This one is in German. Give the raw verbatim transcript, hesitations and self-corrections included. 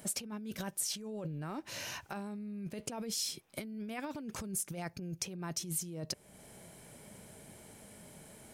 das Thema Migration, ne? Ähm, wird, glaube ich, in mehreren Kunstwerken thematisiert.